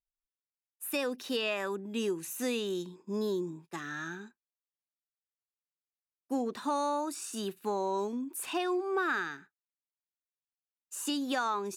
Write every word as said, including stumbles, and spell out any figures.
小橋流水人家，故土時風臭馬，夕陽